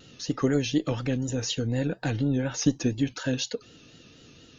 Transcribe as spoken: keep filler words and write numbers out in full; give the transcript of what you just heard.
psychologie organisationnelle à l'université d'Utrecht.